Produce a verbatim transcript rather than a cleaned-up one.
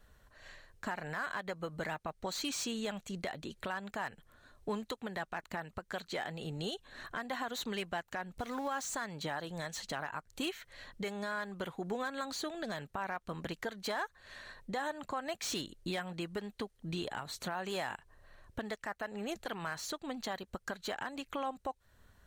Karena ada beberapa posisi yang tidak diiklankan. Untuk mendapatkan pekerjaan ini, Anda harus melibatkan perluasan jaringan secara aktif dengan berhubungan langsung dengan para pemberi kerja dan koneksi yang dibentuk di Australia. Pendekatan ini termasuk mencari pekerjaan di kelompok